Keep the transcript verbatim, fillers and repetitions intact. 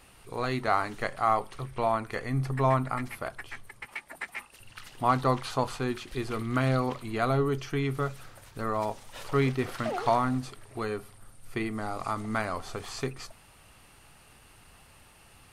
lay down, get out of blind, get into blind and fetch. My dog Sausage is a male yellow retriever. There are three different kinds with female and male, so six